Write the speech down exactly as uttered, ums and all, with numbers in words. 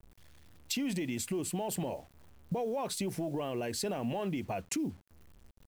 Tuesday dey slow small small, but work still full ground like say na Monday part two.